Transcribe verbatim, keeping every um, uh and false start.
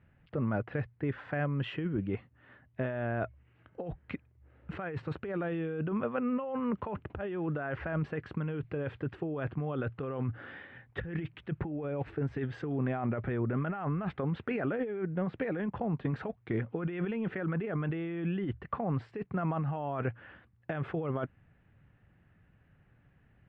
med trettiofem tjugo. Eh, och Färjestad spelar ju, de var någon kort period där, fem sex minuter efter två ett målet då de tryckte på i offensiv zon i andra perioden, men annars de spelar ju de spelar ju en kontringshockey, och det är väl ingen fel med det, men det är ju lite konstigt när man har en forward